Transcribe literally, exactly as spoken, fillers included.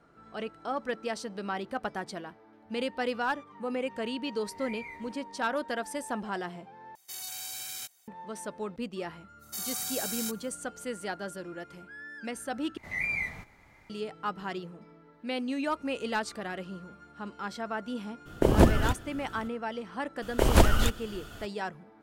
और एक अप्रत्याशित बीमारी का पता चला। मेरे परिवार व मेरे करीबी दोस्तों ने मुझे चारों तरफ से संभाला है, वो सपोर्ट भी दिया है जिसकी अभी मुझे सबसे ज्यादा जरूरत है। मैं सभी के लिए आभारी हूँ। मैं न्यूयॉर्क में इलाज करा रही हूँ। हम आशावादी हैं और मैं रास्ते में आने वाले हर कदम से लड़ने के लिए तैयार हूँ।